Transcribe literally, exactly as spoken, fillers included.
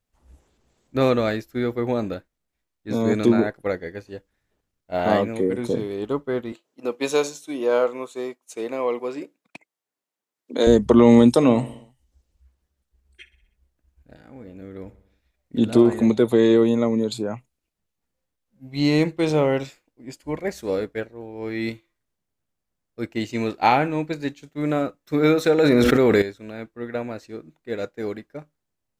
No, no, ahí estudió fue Juanda. Yo estudié Ah, en tú. una por acá que hacía. Ah, Ay, ok, no, pero ok. severo, pero ¿y y no piensas estudiar, no sé, cena o algo así? Eh, por el momento no. Ah, bueno, bro. ¿Y ¿Y la tú, cómo vaina? te fue hoy en la universidad? Bien, pues a ver, hoy estuvo re suave, perro. Hoy, hoy qué hicimos. Ah, no, pues de hecho tuve una, tuve dos evaluaciones pero breves, una de programación que era teórica